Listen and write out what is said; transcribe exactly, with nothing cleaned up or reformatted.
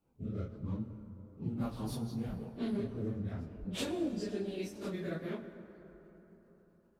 No, na to są zmiany. Mhm. Czemu widzę, że nie jest tobie brakuje?